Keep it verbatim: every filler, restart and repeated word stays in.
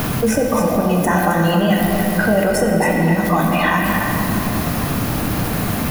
รู้สึกของคุณนินจาตอนนี้เนี่ยเคยรู้สึกแบบนี้มาก่อนไหมคะ